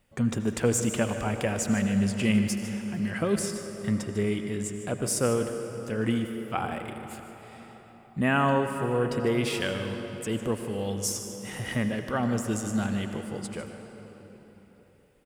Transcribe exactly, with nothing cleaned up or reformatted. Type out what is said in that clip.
Welcome to the Toasty Kettle Podcast. My name is James. I'm your host, and today is episode thirty-five. Now for today's show, it's April Fool's, and I promise this is not an April Fool's joke.